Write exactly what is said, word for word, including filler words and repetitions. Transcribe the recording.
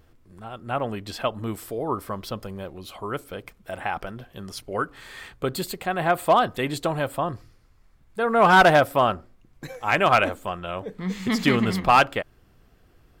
not not only just help move forward from something that was horrific that happened in the sport, but just to kind of have fun. They just don't have fun. They don't know how to have fun. I know how to have fun, though. It's doing this podcast.